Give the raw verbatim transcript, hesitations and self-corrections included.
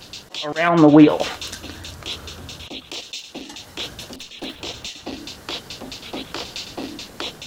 around the wheel.